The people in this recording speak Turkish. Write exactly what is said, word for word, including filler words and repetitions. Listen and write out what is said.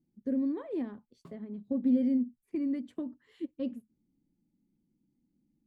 durumun var ya, işte, hani, hobilerin senin de çok eks